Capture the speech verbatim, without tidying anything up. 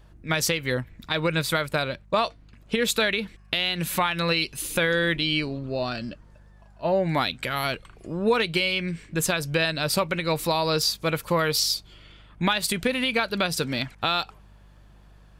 my savior. I wouldn't have survived without it. Well, here's thirty. And finally, thirty-one. Oh my god. What a game this has been. I was hoping to go flawless, but of course, my stupidity got the best of me. Uh,